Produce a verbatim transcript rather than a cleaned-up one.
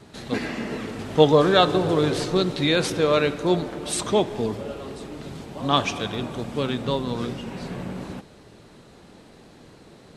Pogorârea Duhului Sfânt este oarecum scopul nașterii, întâmplării Domnului.